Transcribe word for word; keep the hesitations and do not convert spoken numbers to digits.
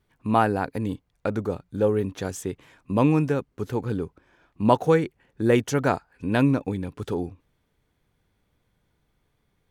ꯃꯥ ꯂꯥꯛꯑꯅꯤ ꯑꯗꯨꯒ ꯂꯧꯔꯦꯟ ꯆꯥꯁꯦ ꯃꯉꯣꯟꯗ ꯄꯨꯊꯣꯛꯍꯜꯂꯨ ꯃꯈꯣꯏ ꯂꯩꯇ꯭ꯔꯒ ꯅꯪꯅ ꯑꯣꯏꯅ ꯄꯨꯊꯣꯛꯎ꯫